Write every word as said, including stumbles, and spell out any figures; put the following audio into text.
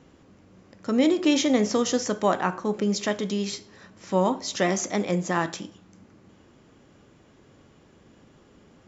Communication and social support are coping strategies for stress and anxiety.